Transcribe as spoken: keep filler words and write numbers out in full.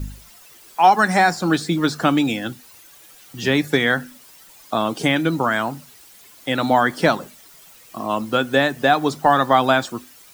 Auburn has some receivers coming in, Jay Fair, um, Camden Brown, and Amari Kelly. Um, but that, that was part of our last re-